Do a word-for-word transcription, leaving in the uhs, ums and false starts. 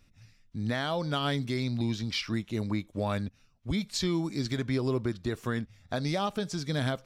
Now nine-game losing streak in week one. Week two is going to be a little bit different, and the offense is going to have